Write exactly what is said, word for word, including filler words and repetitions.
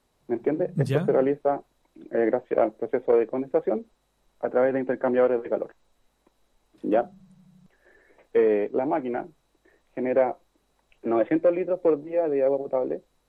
¿Me entiendes? Esto ¿Ya? se realiza eh, gracias al proceso de condensación a través de intercambiadores de calor. ¿Ya? Eh, la máquina genera novecientos litros por día de agua potable